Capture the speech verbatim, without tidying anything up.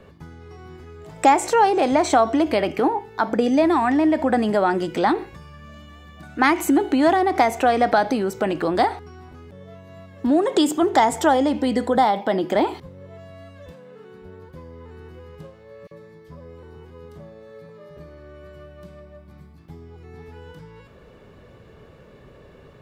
Castor oil எல்லா ஷாப்லேயும் கிடைக்கும், அப்படி இல்லைன்னா ஆன்லைனில் கூட நீங்கள் வாங்கிக்கலாம். மேக்ஸிமம் பியூரான கேஸ்டர் ஆயிலை பார்த்து யூஸ் பண்ணிக்கோங்க. மூணு டீஸ்பூன் கேஸ்டர் ஆயிலை இப்போ இது கூட ஆட் பண்ணிக்கிறேன்.